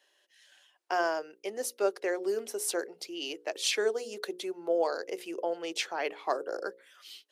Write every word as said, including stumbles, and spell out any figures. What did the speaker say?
Um, in this book, there looms a certainty that surely you could do more if you only tried harder.